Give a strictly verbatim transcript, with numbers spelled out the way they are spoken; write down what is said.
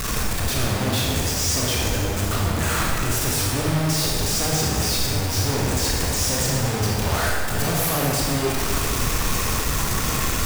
Sets them apart. Without fighting spirit,